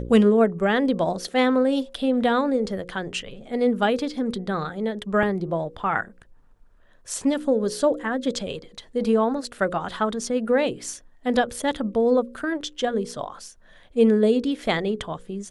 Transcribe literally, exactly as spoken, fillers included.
When Lord Brandyball's family came down into the country and invited him to dine at Brandyball Park, Sniffle was so agitated that he almost forgot how to say grace and upset a bowl of currant jelly sauce in Lady Fanny Toffee's